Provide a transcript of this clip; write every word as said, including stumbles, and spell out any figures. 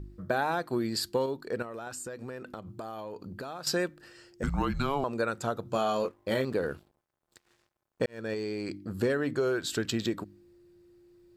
Back, we spoke in our last segment about gossip, and right now I'm going to talk about anger and a very good strategic